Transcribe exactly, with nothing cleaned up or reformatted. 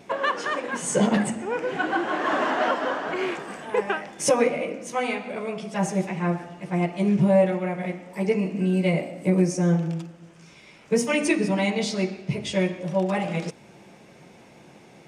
She sucked. Uh, so it, it's funny, everyone keeps asking me if I have, if I had input or whatever. I, I didn't need it. It was, um, it was funny too, because when I initially pictured the whole wedding, I just